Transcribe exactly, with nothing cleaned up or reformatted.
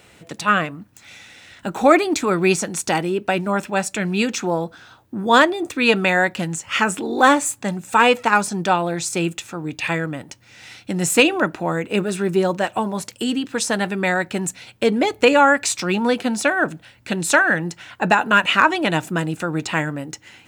at the time. According to a recent study by Northwestern Mutual, one in three Americans has less than five thousand dollars saved for retirement. In the same report, it was revealed that almost eighty percent of Americans admit they are extremely concerned, concerned about not having enough money for retirement.